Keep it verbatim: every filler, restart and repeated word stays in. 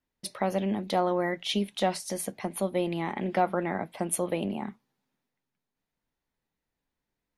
President of Delaware, Chief Justice of Pennsylvania, and Governor of Pennsylvania.